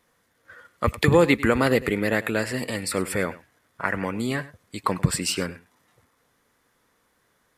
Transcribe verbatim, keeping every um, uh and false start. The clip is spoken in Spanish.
Obtuvo diploma de primera clase en solfeo, armonía y composición.